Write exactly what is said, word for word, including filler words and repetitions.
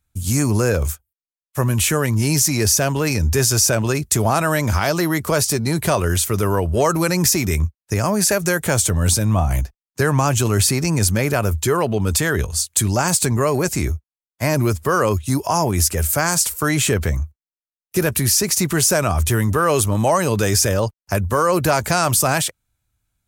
you live. From ensuring easy assembly and disassembly to honoring highly requested new colors for their award-winning seating, they always have their customers in mind. Their modular seating is made out of durable materials to last and grow with you. And with Burrow, you always get fast, free shipping. Get up to sixty percent off during Burrow's Memorial Day sale at burrow.com slash